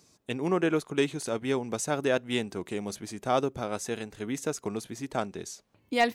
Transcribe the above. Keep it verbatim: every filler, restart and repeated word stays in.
En uno de los colegios había un bazar de Adviento que hemos visitado para hacer entrevistas con los visitantes. Y al